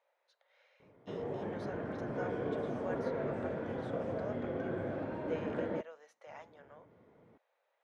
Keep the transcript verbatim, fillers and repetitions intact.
y y nos ha representado mucho esfuerzo a partir sobre todo a partir de enero de este año, ¿no?